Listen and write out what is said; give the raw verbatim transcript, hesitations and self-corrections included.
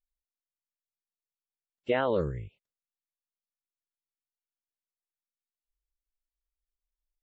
Gallery.